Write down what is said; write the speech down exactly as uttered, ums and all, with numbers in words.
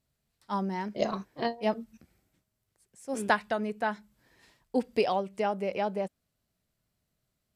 Amen. Ja. Eh, ja. Så sterkt, Anita. Oppi alt, ja, det, ja, det